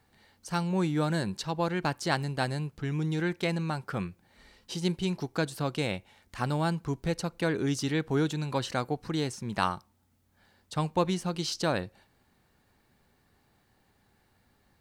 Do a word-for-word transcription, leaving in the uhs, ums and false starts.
상무위원은 처벌을 받지 않는다는 불문율을 깨는 만큼 시진핑 국가주석의 단호한 부패 척결 의지를 보여주는 것이라고 풀이했습니다. 정법위 서기 시절